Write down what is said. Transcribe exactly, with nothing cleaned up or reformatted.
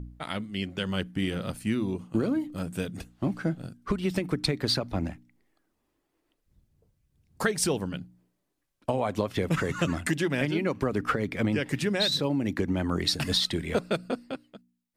I mean, there might be a, a few. Uh, really? Uh, that. Okay. Uh, Who do you think would take us up on that? Craig Silverman. Oh, I'd love to have Craig come on. Could you imagine? And you know Brother Craig. I mean, yeah, could you imagine? So many good memories in this studio.